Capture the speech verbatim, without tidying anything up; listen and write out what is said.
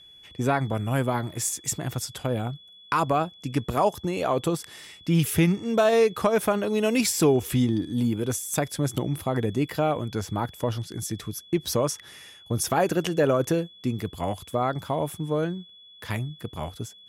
Die sagen, boah, Neuwagen ist, ist mir einfach zu teuer. Aber die gebrauchten E-Autos, die finden bei Käufern irgendwie noch nicht so viel Liebe. Das zeigt zumindest eine Umfrage der DEKRA und des Marktforschungsinstituts Ipsos. Rund zwei Drittel der Leute, die einen Gebrauchtwagen kaufen wollen, kein gebrauchtes